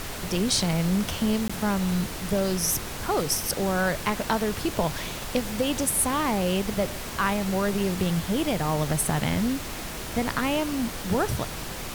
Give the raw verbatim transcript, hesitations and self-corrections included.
validation came from those posts or other people. If they decide that I am worthy of being hated all of a sudden, then I am worthless.